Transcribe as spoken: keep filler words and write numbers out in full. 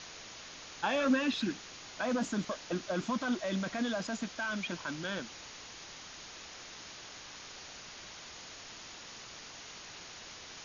ايوه ماشي. ايوه بس الف... الفوطه المكان الاساسي بتاعها مش الحمام.